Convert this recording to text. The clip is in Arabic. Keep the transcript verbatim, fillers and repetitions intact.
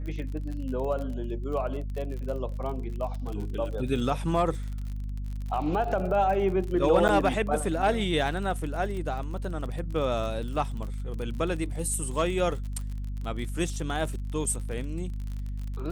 بحبش البيض اللي هو اللي بيقولوا عليه التاني ده الافرنجي الاحمر والابيض. البيض الاحمر عامة بقى اي بيض من لو انا بحب في القلي، يعني انا في القلي ده عامة انا بحب الاحمر، البلدي بحسه صغير ما بيفرش معايا في الطوسة فاهمني.